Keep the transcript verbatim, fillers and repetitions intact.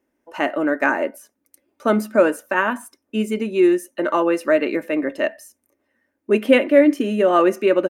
pet owner guides. Plums Pro is fast, easy to use, and always right at your fingertips. We can't guarantee you'll always be able to